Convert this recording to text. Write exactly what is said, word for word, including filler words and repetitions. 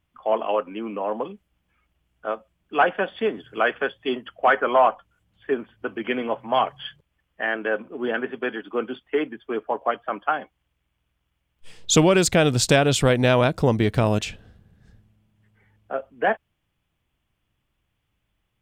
call our new normal, uh, life has changed. Life has changed quite a lot since the beginning of March. And um, we anticipate it's going to stay this way for quite some time. So what is kind of the status right now at Columbia College? Uh, that